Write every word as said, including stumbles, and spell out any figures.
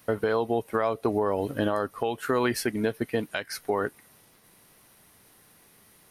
are available throughout the world and are a culturally significant export.